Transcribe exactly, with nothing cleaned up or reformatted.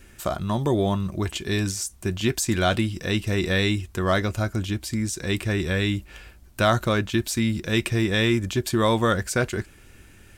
At number one, which is the Gypsy Laddie, aka the Raggle Tackle Gypsies, aka Dark Eyed Gypsy, aka the Gypsy Rover, et cetera.